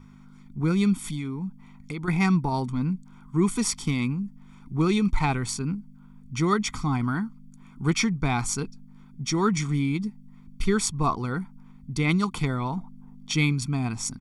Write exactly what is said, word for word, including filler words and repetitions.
William Few, Abraham Baldwin, Rufus King, William Patterson, George Clymer, Richard Bassett, George Reed, Pierce Butler, Daniel Carroll, James Madison.